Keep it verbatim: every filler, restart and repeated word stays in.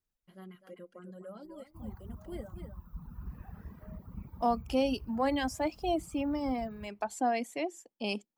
ganas, pero cuando lo hago es como que no puedo. Ok, bueno, ¿sabes qué? Sí me, me pasa a veces, eh,